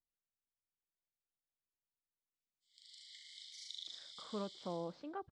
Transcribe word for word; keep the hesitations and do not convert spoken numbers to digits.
그렇죠. 싱가포르